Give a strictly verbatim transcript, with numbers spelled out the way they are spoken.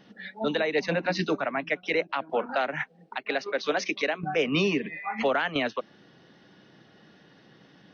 donde la Dirección de Tránsito de Bucaramanga quiere aportar a que las personas que quieran venir foráneas